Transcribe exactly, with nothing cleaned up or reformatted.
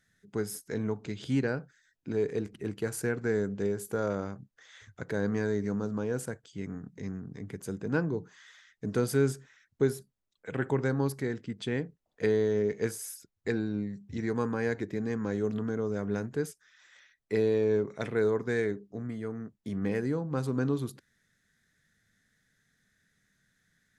pues en lo que gira le- el, el quehacer de, de esta Academia de Idiomas Mayas aquí en, en, en Quetzaltenango. Entonces, pues recordemos que el quiché eh, es el idioma maya que tiene mayor número de hablantes, eh, alrededor de un millón y medio, más o menos.